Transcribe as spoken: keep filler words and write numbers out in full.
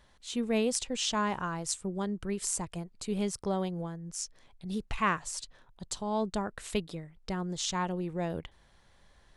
She raised her shy eyes for one brief second to his glowing ones, and he passed, a tall, dark figure, down the shadowy road.